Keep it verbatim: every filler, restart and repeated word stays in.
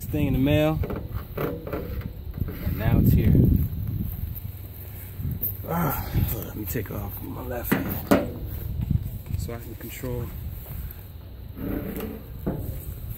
Thing in the mail, and now it's here. Ah, let me take off my left hand so I can control